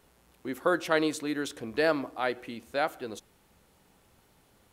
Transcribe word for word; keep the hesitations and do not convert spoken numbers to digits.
We've heard Chinese leaders condemn I P theft in the